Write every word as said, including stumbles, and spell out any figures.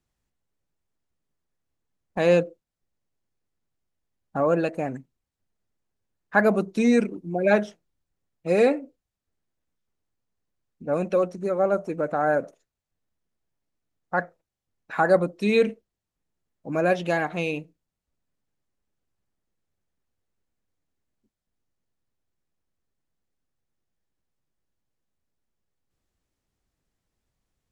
حلو. هقول لك انا حاجه بتطير ملهاش. ايه؟ لو انت قلت دي غلط يبقى تعادل. حاج- حاجه بتطير وملهاش جناحين.